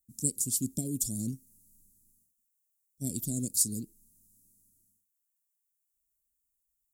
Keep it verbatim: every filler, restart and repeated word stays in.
breakfast with bow time. Party time excellent.